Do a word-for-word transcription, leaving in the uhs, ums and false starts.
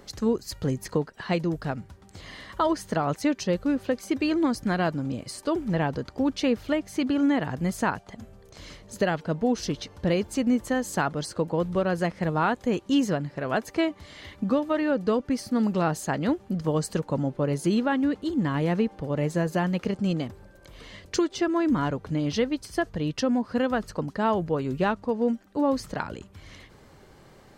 Splitskog Hajduka. Australci očekuju fleksibilnost na radnom mjestu, rad od kuće i fleksibilne radne sate. Zdravka Bušić, predsjednica Saborskog odbora za Hrvate izvan Hrvatske, govori o dopisnom glasanju, dvostrukom oporezivanju i najavi poreza za nekretnine. Čućemo i Maru Knežević sa pričom o hrvatskom kauboju Jakovu u Australiji.